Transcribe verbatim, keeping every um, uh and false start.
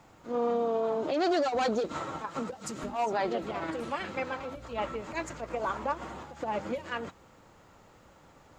Hmm, ini juga wajib? Nah, enggak juga. Oh, enggak juga. Cuma memang ini dihadirkan sebagai lambang kebahagiaan.